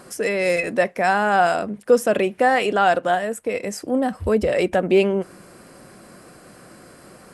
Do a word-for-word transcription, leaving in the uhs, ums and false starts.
eh, de acá, Costa Rica, y la verdad es que es una joya. Y también